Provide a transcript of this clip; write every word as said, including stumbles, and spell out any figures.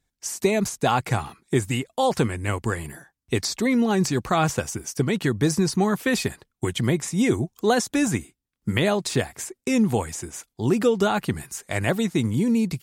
Stamps dot com is the ultimate no-brainer. It streamlines your processes to make your business more efficient, which makes you less busy. Mail checks, invoices, legal documents, and everything you need to